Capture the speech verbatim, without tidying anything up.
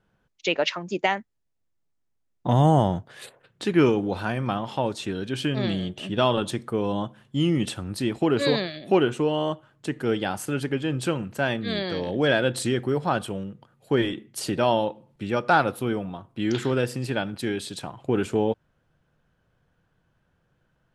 这个成绩单。哦，这个我还蛮好奇的，就是你提嗯到的这个英语成绩，或者说嗯或者说这个雅思的这个认证，在你的嗯。未来的职业规划中会起到比较大的作用吗？比如说在新西兰的就业市场，或者说